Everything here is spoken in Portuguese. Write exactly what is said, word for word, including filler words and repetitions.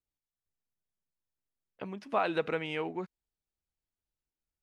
É muito válida pra mim. Eu